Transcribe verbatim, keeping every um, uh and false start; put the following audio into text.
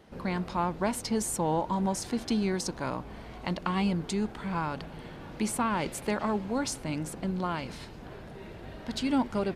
Grandpa rest his soul almost fifty years ago, and I am due proud. Besides, there are worse things in life. But you don't go to